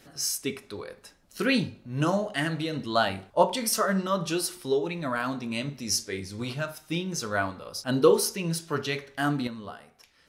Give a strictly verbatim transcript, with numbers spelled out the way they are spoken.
stick to it. Three. No ambient light. Objects are not just floating around in empty space. We have things around us, and those things project ambient light.